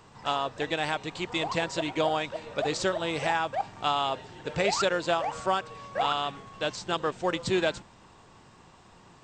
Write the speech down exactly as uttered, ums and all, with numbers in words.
Uh, they're going to have to keep the intensity going, but they certainly have uh, the pace setters out in front. Um, that's number forty-two. That's